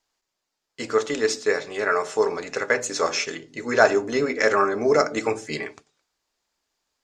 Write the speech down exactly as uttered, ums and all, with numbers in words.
I cortili esterni erano a forma di trapezi isosceli, i cui lati obliqui erano le mura di confine.